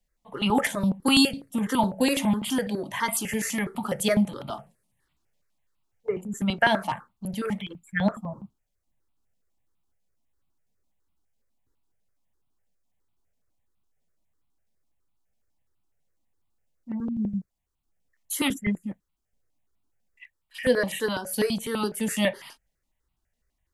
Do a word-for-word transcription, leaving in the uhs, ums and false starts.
流程规就是这种规程制度，它其实是不可兼得的。对，就是没办法，你就是得权衡。嗯，确实是是的，是的，所以就就是